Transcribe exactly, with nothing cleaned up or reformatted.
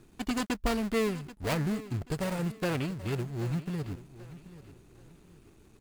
పూర్తిగా చెప్పాలంటే వాళ్ళు ఇంతగా రాణిస్తారని నేను ఊహించలేదు.